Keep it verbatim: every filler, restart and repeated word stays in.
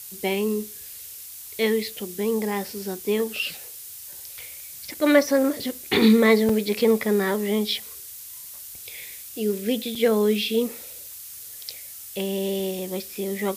Bem, eu estou bem, graças a Deus. Está começando mais, mais um vídeo aqui no canal, gente. E o vídeo de hoje é, vai ser eu